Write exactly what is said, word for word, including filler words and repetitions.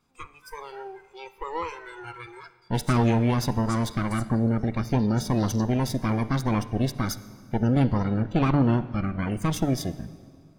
Esta U O U se podrá descargar como una aplicación más en los móviles y tabletas de los turistas, que también podrán alquilar una para realizar su visita.